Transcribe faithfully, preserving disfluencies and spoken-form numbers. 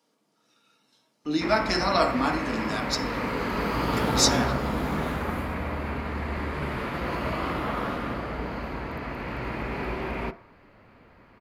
Li va quedar l'armari del llàtzer, per cert.